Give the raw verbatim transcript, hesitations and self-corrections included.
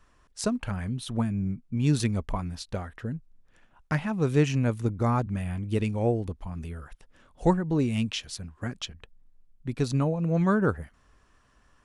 Sometimes, when musing upon this doctrine, I have a vision of the God-man getting old upon the earth, horribly anxious and wretched, because no one will murder him.